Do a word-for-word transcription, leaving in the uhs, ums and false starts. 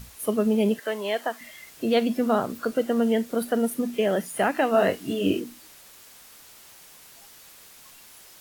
особо меня никто не это. И я, видимо, в какой-то момент просто насмотрелась всякого, и